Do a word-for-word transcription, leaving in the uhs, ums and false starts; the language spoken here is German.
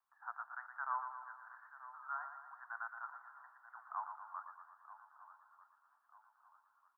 hat das Recht darauf, erfrischt zu sein und in einer